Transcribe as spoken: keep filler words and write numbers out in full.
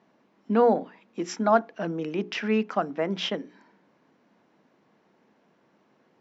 No, it's not a military convention.